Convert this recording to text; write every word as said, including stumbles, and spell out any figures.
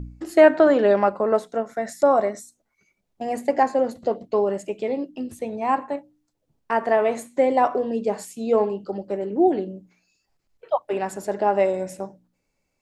cierto dilema con los profesores, en este caso los doctores, que quieren enseñarte a través de la humillación y como que del bullying. ¿Qué opinas acerca de eso?